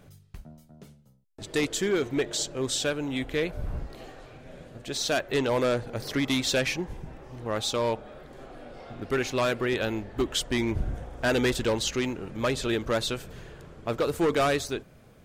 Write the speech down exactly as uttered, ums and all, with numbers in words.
It's day two of Mix oh seven U K. I've just sat in on a, a three D session where I saw the British Library and books being animated on screen, mightily impressive. I've got the four guys that